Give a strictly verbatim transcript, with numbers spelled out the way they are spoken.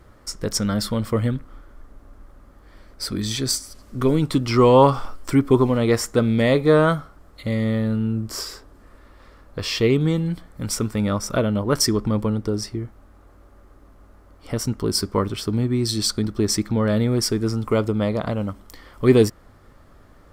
So that's a nice one for him. So he's just going to draw three Pokemon, I guess the Mega and a Shaymin and something else. I don't know. Let's see what my opponent does here. He hasn't played Supporter, so maybe he's just going to play a Sycamore anyway, so he doesn't grab the Mega. I don't know. Oh, he does.